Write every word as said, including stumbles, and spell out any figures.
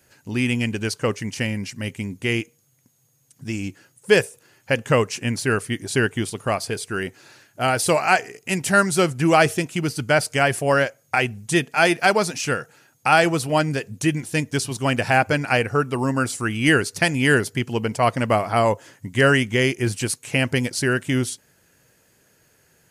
leading into this coaching change, making Gait the fifth head coach in Syracuse, Syracuse lacrosse history. Uh, so I, in terms of, do I think he was the best guy for it? I did. I, I wasn't sure. I was one that didn't think this was going to happen. I had heard the rumors for years, ten years. People have been talking about how Gary Gait is just camping at Syracuse.